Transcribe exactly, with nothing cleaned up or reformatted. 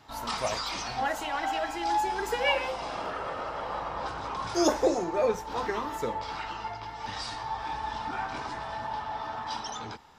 I want to see, I want to see, I want to see, I want to see, I want to see. Ooh, that was fucking awesome.